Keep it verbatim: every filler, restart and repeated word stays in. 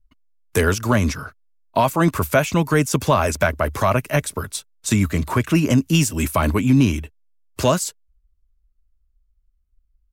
There's Grainger, offering professional-grade supplies backed by product experts so you can quickly and easily find what you need. Plus,